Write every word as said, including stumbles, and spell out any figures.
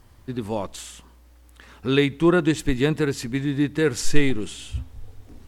de votos. Leitura do expediente recebido de terceiros.